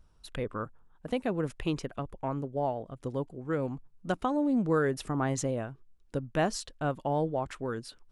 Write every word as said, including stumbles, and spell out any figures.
paper, I think I would have painted up on the wall of the local room the following words from Isaiah, the best of all watchwords